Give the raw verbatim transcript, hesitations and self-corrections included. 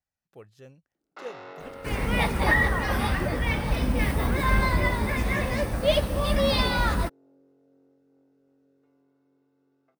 por जों जोबोद